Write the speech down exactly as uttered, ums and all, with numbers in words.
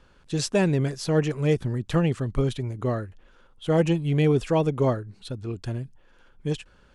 Just then they met Sergeant Latham returning from posting the guard. "Sergeant, you may withdraw the guard," said the lieutenant. "Mister